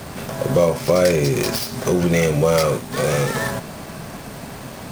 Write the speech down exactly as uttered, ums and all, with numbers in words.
about fires over there in Wild. Uh,